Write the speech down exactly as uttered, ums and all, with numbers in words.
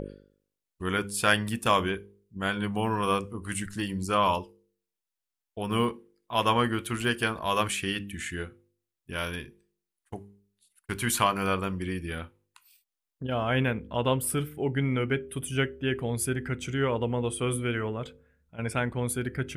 Böyle sen git abi Marilyn Monroe'dan öpücükle imza al. Onu adama götürecekken adam şehit düşüyor. Yani çok kötü sahnelerden biriydi ya. Ya aynen, adam sırf o gün nöbet tutacak diye konseri kaçırıyor, adama da söz veriyorlar. Hani sen konseri kaçır